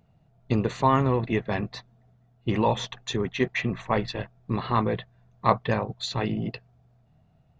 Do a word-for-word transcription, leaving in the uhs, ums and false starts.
In the final of the event, he lost to Egyptian fighter Mohammed Abdel Sayed.